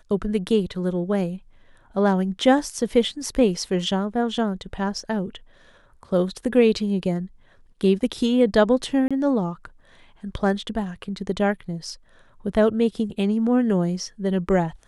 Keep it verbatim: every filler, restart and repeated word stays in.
opened the gate a little way, allowing just sufficient space for Jean Valjean to pass out, closed the grating again, gave the key a double turn in the lock, and plunged back into the darkness, without making any more noise than a breath.